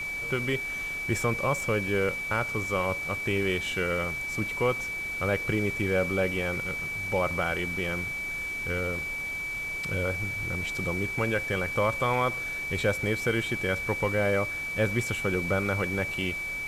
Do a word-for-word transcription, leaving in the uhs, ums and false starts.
többi. Viszont az, hogy áthozza a, a tévés uh, szutykot, a legprimitívebb, legilyen barbáribb ilyen, uh, uh, nem is tudom mit mondjak, tényleg tartalmat, és ezt népszerűsíti, ezt propagálja, ez biztos vagyok benne, hogy neki